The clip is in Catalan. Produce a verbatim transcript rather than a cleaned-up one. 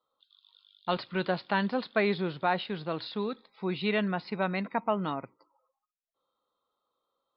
Els protestants als Països Baixos del Sud fugiren massivament cap al nord.